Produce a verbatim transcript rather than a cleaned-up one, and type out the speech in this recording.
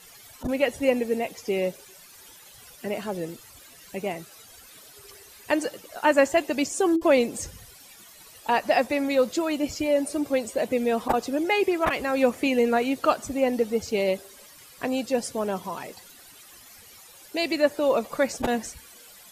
And we get to the end of the next year, and it hasn't, again. And as I said, there'll be some points uh, that have been real joy this year and some points that have been real hardship. And maybe right now you're feeling like you've got to the end of this year and you just want to hide. Maybe the thought of Christmas